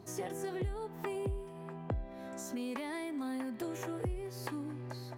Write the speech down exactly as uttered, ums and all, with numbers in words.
Сердце в любви, смиряй мою душу, Иисус.